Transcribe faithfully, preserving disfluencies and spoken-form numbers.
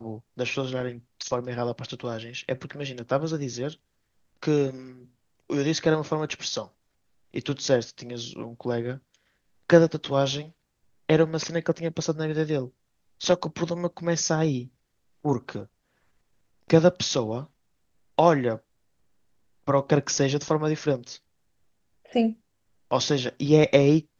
das pessoas olharem de forma errada para as tatuagens é porque, imagina, estavas a dizer que hum, eu disse que era uma forma de expressão. E tu disseste, tinhas um colega, cada tatuagem era uma cena que ele tinha passado na vida dele. Só que o problema começa aí, porque cada pessoa olha para o que quer que seja de forma diferente. Sim. Ou seja, e é, é aí